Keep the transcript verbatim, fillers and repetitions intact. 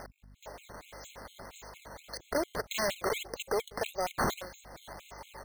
Что такая группа важна?